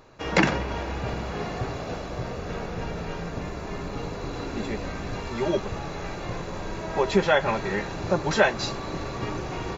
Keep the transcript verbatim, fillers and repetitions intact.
的确，你误会了，我确实爱上了别人，但不是安琪。